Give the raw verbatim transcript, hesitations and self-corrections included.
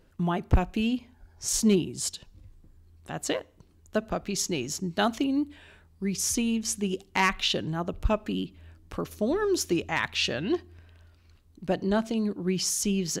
My puppy sneezed. That's it. The puppy sneezed. Nothing receives the action. Now the puppy performs the action, but nothing receives